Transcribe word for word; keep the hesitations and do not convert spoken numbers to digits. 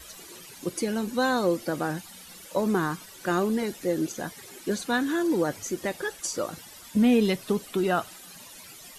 Mutta siellä on valtava oma kauneutensa, jos vaan haluat sitä katsoa. Meille tuttuja